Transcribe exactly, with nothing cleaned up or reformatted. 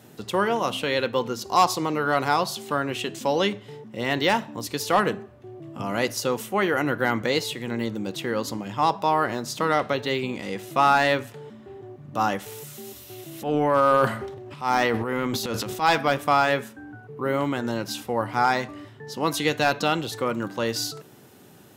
Tutorial, I'll show you how to build this awesome underground house, furnish it fully, and yeah, let's get started. Alright, so for your underground base, you're going to need the materials on my hotbar, and start out by taking a five by four high room. So it's a five by five room, and then it's four high. So once you get that done, just go ahead and replace